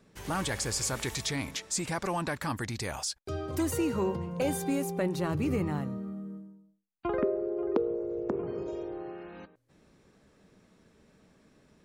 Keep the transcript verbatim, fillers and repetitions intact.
Lounge access is subject to change. See Capital One dot com for details. ਤੁਸੀਂ ਹੋ S B S Punjabi ਦੇ ਨਾਲ।